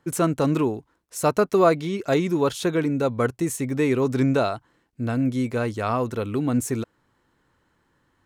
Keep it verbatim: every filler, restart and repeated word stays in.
ಅಂತಂದ್ರೂ ಸತತ್ವಾಗಿ ಐದ್ ವರ್ಷಗಳಿಂದ ಬಡ್ತಿ ಸಿಗ್ದೇ ಇರೋದ್ರಿಂದ ನಂಗೀಗ ಯಾವ್ದ್ರಲ್ಲೂ ಮನ್ಸಿಲ್ಲ.